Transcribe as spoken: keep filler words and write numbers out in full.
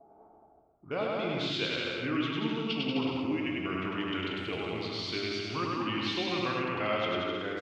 That being said, there is movement toward avoiding mercury dental fillings since mercury is thought an hazard